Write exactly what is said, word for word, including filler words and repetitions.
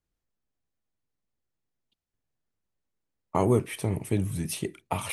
Ah ouais, putain, en fait, vous étiez archi